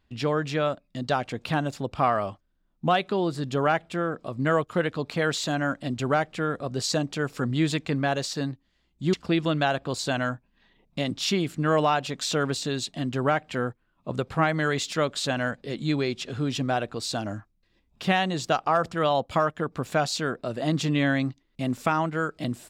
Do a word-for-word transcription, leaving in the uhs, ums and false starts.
Georgia, and Doctor Kenneth Laparo. Michael is the director of Neurocritical Care Center and director of the Center for Music and Medicine, U Cleveland Medical Center, and chief neurologic services and director of the Primary Stroke Center at U H Ahuja Medical Center. Ken is the Arthur L. Parker Professor of Engineering and founder and